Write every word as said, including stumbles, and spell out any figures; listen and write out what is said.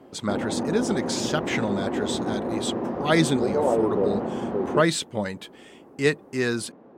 This mattress, it is an exceptional mattress at a surprisingly affordable price point. It is